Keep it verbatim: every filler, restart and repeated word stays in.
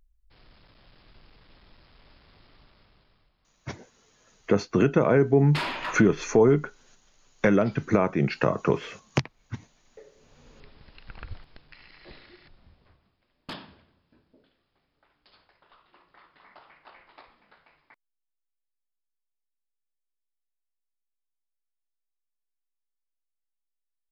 Das dritte Album, "Fürs Volk", erlangte Platin-Status.